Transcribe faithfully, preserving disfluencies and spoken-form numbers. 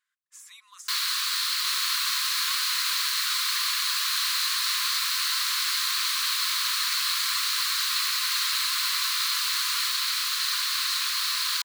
Seamless.